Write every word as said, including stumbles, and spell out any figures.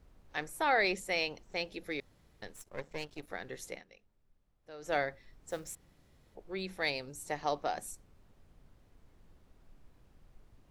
I'm sorry saying thank you for your comments or thank you for understanding. Those are some reframes to help us.